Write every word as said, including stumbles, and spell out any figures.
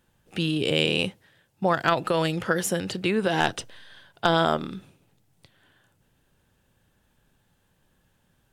be a more outgoing person to do that. Um,